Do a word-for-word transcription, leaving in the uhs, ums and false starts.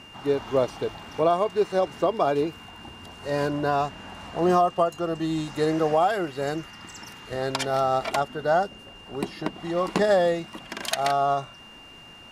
get rusted. Well, I hope this helps somebody. And uh, only hard part going to be getting the wires in. And uh, after that, we should be okay. Uh,